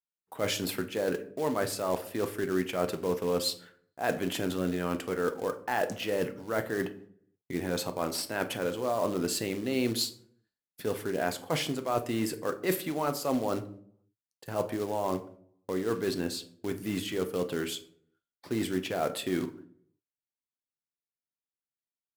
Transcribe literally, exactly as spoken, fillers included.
questions for Jed or myself, feel free to reach out to both of us at Vincenzo Landino on Twitter or at Jed Record. You can hit us up on Snapchat as well under the same names. Feel free to ask questions about these, or if you want someone to help you along for your business with these geofilters, please reach out to